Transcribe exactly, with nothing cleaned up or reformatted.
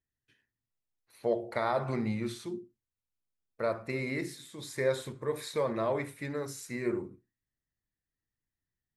focado nisso para ter esse sucesso profissional e financeiro.